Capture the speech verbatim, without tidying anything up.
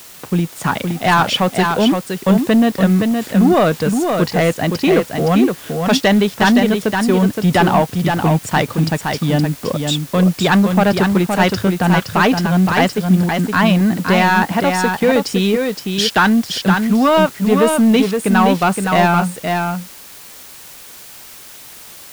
Polizei. Polizei. Er schaut sich er um schaut sich und um findet und im findet Flur des Flur Hotels ein, Hotels Telefon, ein Telefon, verständigt dann die Rezeption, die dann auch die, die Polizei kontaktieren wird. Und die angeforderte und die Polizei trifft dann nach weiteren dreißig Minuten ein. Der Head of Security stand im Flur. Wir wissen nicht genau, was er